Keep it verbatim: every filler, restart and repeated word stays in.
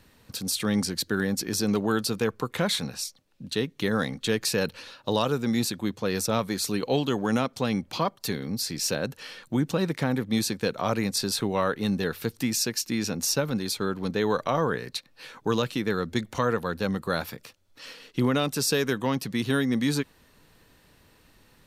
And strings experience is in the words of their percussionist, Jake Gehring. Jake said, a lot of the music we play is obviously older. We're not playing pop tunes, he said. We play the kind of music that audiences who are in their fifties, sixties, and seventies heard when they were our age. We're lucky they're a big part of our demographic. He went on to say they're going to be hearing the music